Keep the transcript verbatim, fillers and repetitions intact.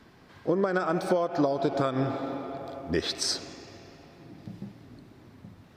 Und meine Antwort lautet dann: nichts.